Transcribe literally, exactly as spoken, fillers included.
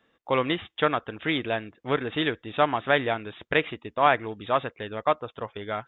Kolumnist Jonathan Freedland võrdles hiljuti samas väljaandes Brexitit aegluubis aset leidva katastroofiga